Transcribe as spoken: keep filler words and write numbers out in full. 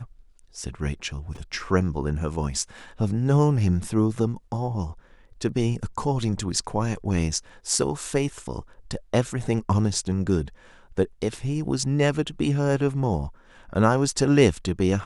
said Rachel with a tremble in her voice. "I've known him through them all, to be, according to his quiet ways, so faithful to everything honest and good, that if he was never to be heard of more, and I was to live to be a